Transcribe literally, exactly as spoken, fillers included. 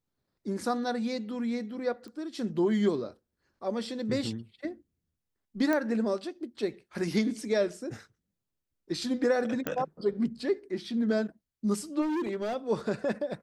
İnsanlar ye dur ye dur yaptıkları için doyuyorlar. Ama şimdi Hı beş hı. kişi birer dilim alacak, bitecek. Hadi yenisi gelsin. E şimdi birer dilim alacak, bitecek. E şimdi ben nasıl doyurayım abi?